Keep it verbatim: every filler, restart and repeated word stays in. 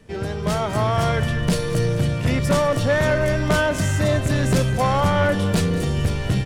In my heart keeps on tearing my senses apart.